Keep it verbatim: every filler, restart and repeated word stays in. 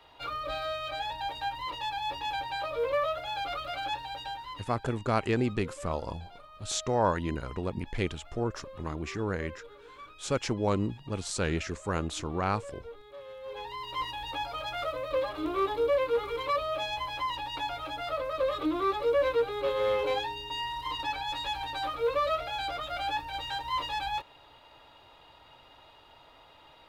If I could have got any big fellow, a star, you know, to let me paint his portrait when I was your age, such a one, let us say, as your friend Sir Raffle.